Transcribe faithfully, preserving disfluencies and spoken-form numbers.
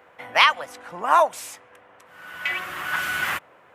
That was close.